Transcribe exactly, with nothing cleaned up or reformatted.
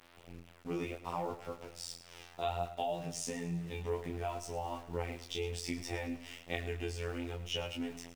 really our purpose. Uh, all have sinned and broken God's law, right? James two ten, and they're deserving of judgment.